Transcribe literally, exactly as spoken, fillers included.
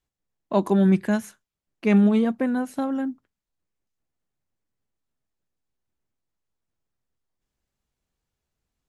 O como mi casa, que muy apenas hablan.